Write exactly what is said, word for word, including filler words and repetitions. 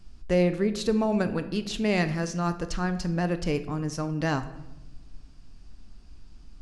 They had reached a moment when each man has not the time to meditate on his own death.